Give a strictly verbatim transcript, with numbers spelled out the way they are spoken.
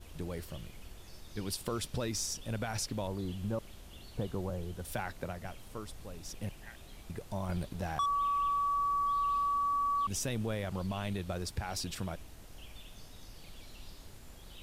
away from me. It was first place in a basketball league. No take away the fact that I got first place in a league on that. The same way I'm reminded by this passage from my